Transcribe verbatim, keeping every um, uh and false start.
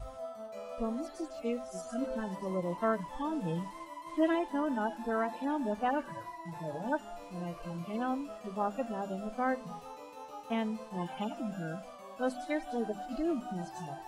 For Missus Jukes is sometimes a little hard upon me, then I go not where I can without her. I go up, and I come down, to walk about in the garden. And, not having her, though scarcely the to-doing myself,